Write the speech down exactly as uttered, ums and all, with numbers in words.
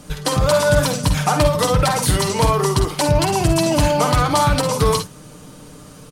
I no go die tomorrow.